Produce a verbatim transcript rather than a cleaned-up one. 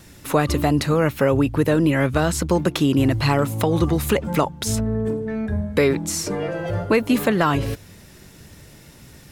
Fuerteventura for a week with only a reversible bikini and a pair of foldable flip-flops. Boots. With you for life.